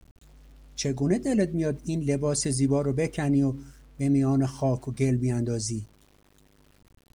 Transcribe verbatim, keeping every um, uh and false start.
چگونه دلت میاد این لباس زیبا رو بکنی و به میان خاک و گل بیاندازی؟